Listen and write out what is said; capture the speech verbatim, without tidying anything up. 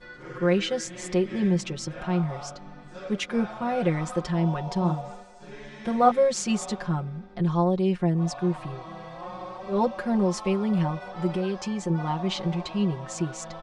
gracious, stately mistress of Pinehurst, which grew quieter as the time went on. The lovers ceased to come, and holiday friends grew few. The old colonel's failing health, the gaieties and lavish entertaining ceased.